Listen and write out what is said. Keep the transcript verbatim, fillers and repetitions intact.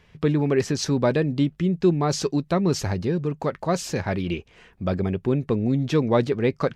perlu memeriksa suhu badan di pintu masuk utama sahaja berkuat kuasa hari ini. Bagaimanapun, pengunjung wajib rekod